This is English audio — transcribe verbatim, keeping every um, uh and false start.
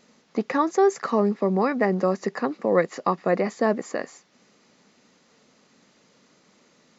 The Council is calling for more vendors to come forward to offer their services.